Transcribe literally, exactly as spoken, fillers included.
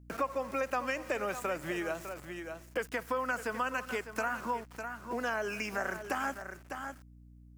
completamente nuestras vidas. Es que fue una semana que trajo una libertad